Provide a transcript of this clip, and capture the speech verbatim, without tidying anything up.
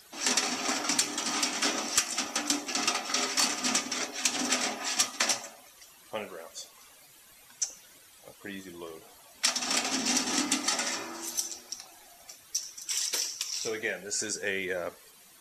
one hundred rounds. Pretty easy to load. So again, this is a uh,